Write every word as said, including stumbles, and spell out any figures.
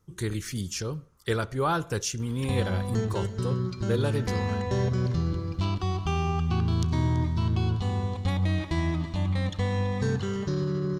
Zuccherificio è la più alta ciminiera in cotto della regione.